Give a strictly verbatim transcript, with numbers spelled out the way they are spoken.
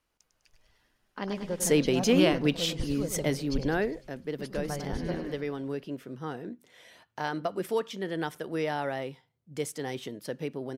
C B D, yeah. which is, as you would know, a bit of a ghost town with everyone working from home. Um, but we're fortunate enough that we are a destination. So people, when